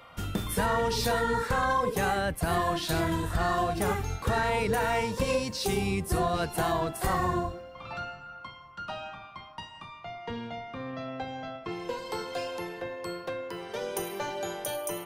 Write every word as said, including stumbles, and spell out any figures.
早上好呀，早上好呀，快来一起做早操。